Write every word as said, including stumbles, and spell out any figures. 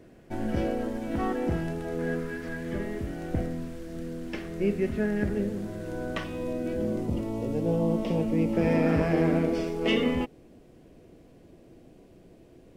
If you're traveling in an old country fair,